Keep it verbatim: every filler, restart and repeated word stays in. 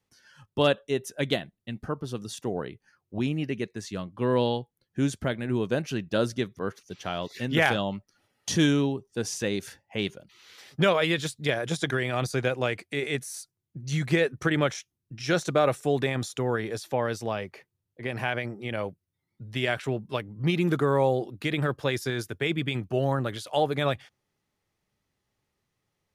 But it's, again, in purpose of the story, we need to get this young girl who's pregnant, who eventually does give birth to the child in the yeah. film, to the safe haven. No, I just, yeah, just agreeing, honestly, that, like, it's, you get pretty much just about a full damn story as far as, like, again, having, you know, the actual, like, meeting the girl, getting her places, the baby being born, like, just all of it, again, like,